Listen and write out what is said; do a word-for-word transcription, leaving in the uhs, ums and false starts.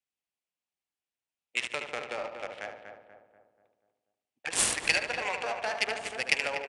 يستنفر ده اكتر فعلا. بس الكلام ده في المنطقة بتاعتي بس، لكن لو